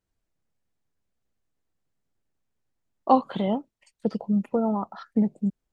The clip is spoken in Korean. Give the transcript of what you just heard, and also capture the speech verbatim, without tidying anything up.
어, 그래요? 저도 공포 영화, 아, 근데